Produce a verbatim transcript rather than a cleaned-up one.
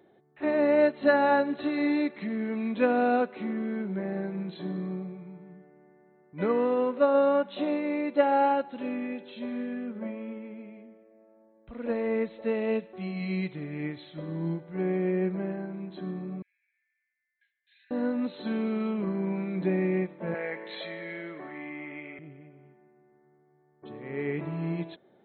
et antiquum documentum novo cedat retriui prestet fide supplementum sensum defectui dedit